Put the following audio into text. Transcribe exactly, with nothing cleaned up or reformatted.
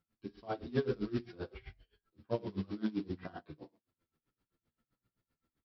Despite years of research, the problem remains intractable.